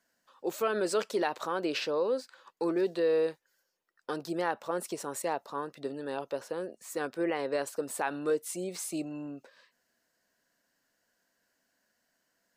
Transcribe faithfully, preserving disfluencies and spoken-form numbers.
Au fur et à mesure qu'il apprend des choses, au lieu de, entre guillemets, apprendre ce qu'il est censé apprendre puis devenir une meilleure personne, c'est un peu l'inverse. Comme ça motive, c'est...